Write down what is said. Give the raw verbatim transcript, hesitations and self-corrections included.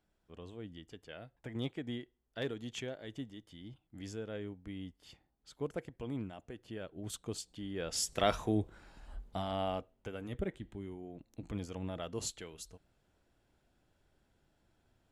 v rozvoji dieťaťa, tak niekedy aj rodičia, aj tie deti vyzerajú byť skôr také plný napätia, úzkosti a strachu a teda neprekypujú úplne zrovna radosťou z toho.